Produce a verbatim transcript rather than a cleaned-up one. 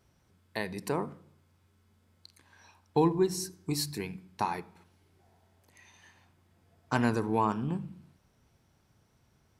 Editor. Always with string type. Another one.